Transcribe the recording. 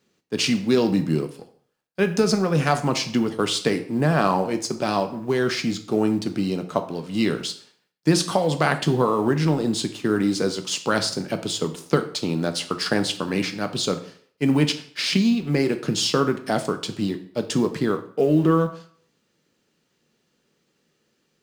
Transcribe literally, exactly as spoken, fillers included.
that she will be beautiful. And it doesn't really have much to do with her state now. It's about where she's going to be in a couple of years. This calls back to her original insecurities as expressed in episode thirteen. That's her transformation episode, in which she made a concerted effort to be uh, to appear older,